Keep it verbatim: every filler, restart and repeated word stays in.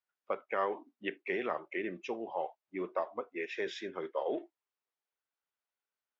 佛教葉暨南紀念中學要搭乜嘢車先去到